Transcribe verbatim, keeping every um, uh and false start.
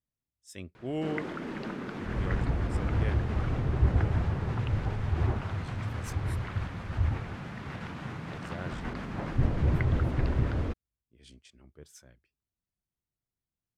Sem cor. E a gente não percebe.